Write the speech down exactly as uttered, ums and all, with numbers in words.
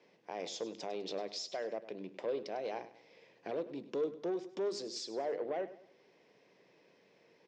Aye, sometimes I like to start up in me point, aye, aye. I like me bo- both buzzes. Where, where